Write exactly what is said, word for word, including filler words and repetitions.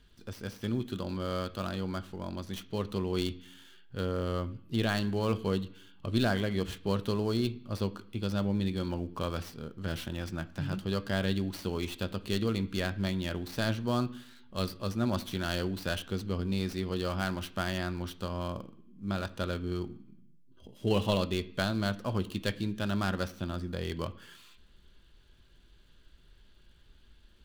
Ezt, ezt én úgy tudom uh, talán jól megfogalmazni sportolói uh, irányból, hogy a világ legjobb sportolói, azok igazából mindig önmagukkal vesz, versenyeznek. Tehát, mm. hogy akár egy úszó is. Tehát aki egy olimpiát megnyer úszásban, az, az nem azt csinálja úszás közben, hogy nézi, hogy a hármas pályán most a mellette levő hol halad éppen, mert ahogy kitekintene, már vesztene az idejébe.